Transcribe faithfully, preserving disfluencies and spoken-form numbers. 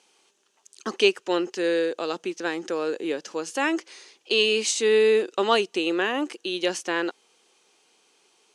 a Kék Pont alapítványtól jött hozzánk, és a mai témánk így aztán